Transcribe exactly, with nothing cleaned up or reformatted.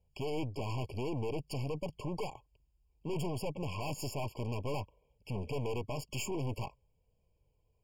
کہ ایک گاہک نے میرے چہرے پر تھوکا. مجھے اسے اپنے ہاتھ سے صاف کرنا پڑا کیونکہ میرے پاس ٹشو نہیں تھا.